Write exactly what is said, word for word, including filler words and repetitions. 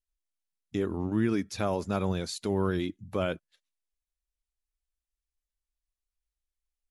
it really tells not only a story, but